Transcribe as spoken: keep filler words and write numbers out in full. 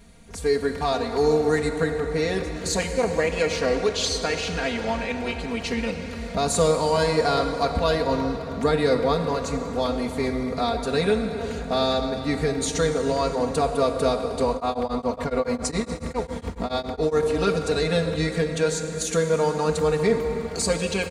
It's February party, already pre-prepared. So you've got a radio show. Which station are you on and where can we tune in? Uh, so I um, I play on Radio one, ninety-one F M uh, Dunedin. Um, you can stream it live on w w w dot r one dot co dot n z. Cool. Um, or if you live in Dunedin, you can just stream it on ninety-one F M. So did you